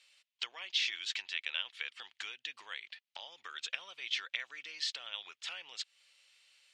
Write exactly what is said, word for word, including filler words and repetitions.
The right shoes can take an outfit from good to great. Allbirds elevate your everyday style with timeless...